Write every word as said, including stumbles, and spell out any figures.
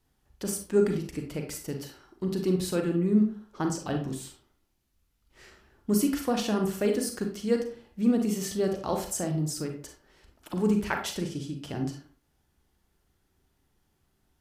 Das Bürgerlied getextet, unter dem Pseudonym Hans Albus. Musikforscher haben viel diskutiert, wie man dieses Lied aufzeichnen sollte, wo die Taktstriche hinkehren.